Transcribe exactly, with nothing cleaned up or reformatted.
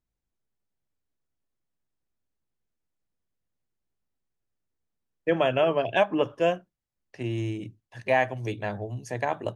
Nhưng mà nói mà áp lực á thì thật ra công việc nào cũng sẽ có áp lực,